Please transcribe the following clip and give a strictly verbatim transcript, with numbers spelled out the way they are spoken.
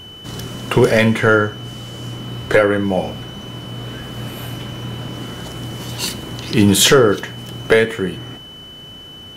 to enter pairing mode. Insert battery.